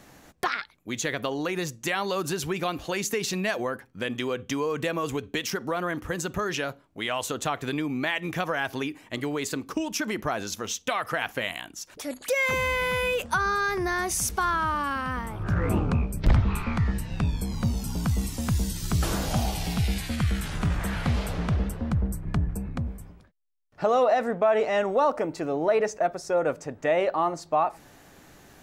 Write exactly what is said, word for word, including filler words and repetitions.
We check out the latest downloads this week on PlayStation Network, then do a duo demos with Bit Trip Runner and Prince of Persia. We also talk to the new Madden cover athlete and give away some cool trivia prizes for StarCraft fans. Today on The Spy. Hello everybody and welcome to the latest episode of Today on the Spot.